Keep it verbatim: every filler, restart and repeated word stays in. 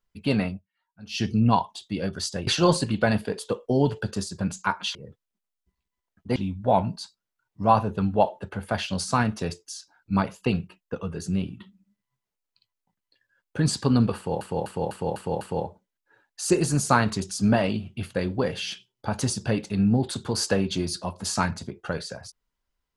beginning and should not be overstated. It should also be benefits to all the participants actually they want, rather than what the professional scientists might think that others need. Principle number four, four, four, four, four, four. Citizen scientists may, if they wish, participate in multiple stages of the scientific process.